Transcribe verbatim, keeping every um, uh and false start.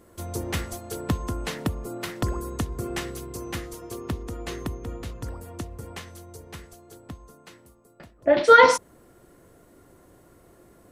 That's why